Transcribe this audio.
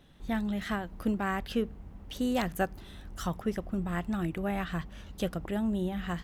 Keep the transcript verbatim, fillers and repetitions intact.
ยังเลยค่ะคุณบาสคือพี่อยากจะขอคุยกับคุณบาสหน่อยด้วยอะค่ะเกี่ยวกับเรื่องนี้อะค่ะ